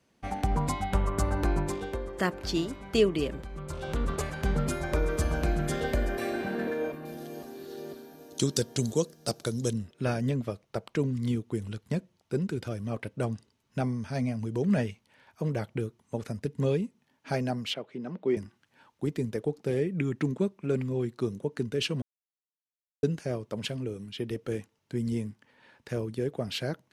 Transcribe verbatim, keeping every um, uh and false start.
Tạp chí tiêu điểm. Chủ tịch Trung Quốc Tập Cận Bình là nhân vật tập trung nhiều quyền lực nhất tính từ thời Mao Trạch Đông. Năm hai không một bốn này, ông đạt được một thành tích mới. Hai năm sau khi nắm quyền, Quỹ tiền tệ quốc tế đưa Trung Quốc lên ngôi cường quốc kinh tế số một, tính theo tổng sản lượng G D P. Tuy nhiên, theo giới quan sát,